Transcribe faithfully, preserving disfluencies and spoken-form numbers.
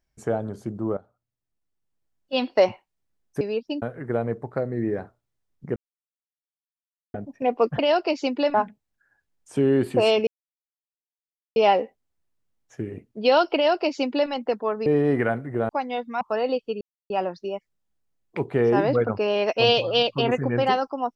quince años, sin duda. quince. Sí, Vivir sin una gran época de mi vida. Grande. creo que simplemente Sí, sí, sí, sería ideal. sí. Yo creo que simplemente por vivir Sí, gran, gran. cinco años más, mejor elegiría los diez, Ok, ¿sabes? bueno, Porque con he, todo el he- he conocimiento. recuperado como